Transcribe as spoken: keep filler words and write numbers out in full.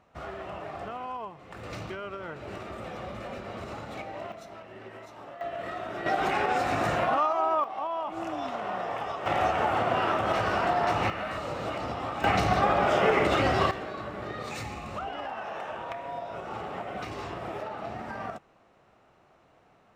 No! Get out of there.